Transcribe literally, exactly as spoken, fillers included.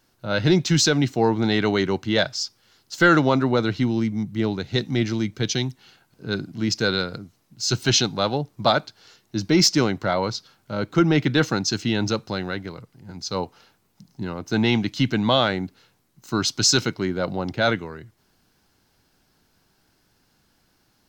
uh, hitting two seventy-four with an eight oh eight O P S. It's fair to wonder whether he will even be able to hit major league pitching, uh, at least at a sufficient level, but his base stealing prowess uh, could make a difference if he ends up playing regularly. And so, you know, it's a name to keep in mind for specifically that one category.